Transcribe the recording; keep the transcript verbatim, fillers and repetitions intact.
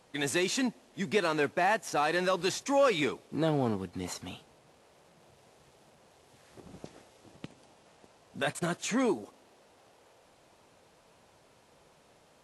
Organization, you get on their bad side and they'll destroy you. No one would miss me. That's not true.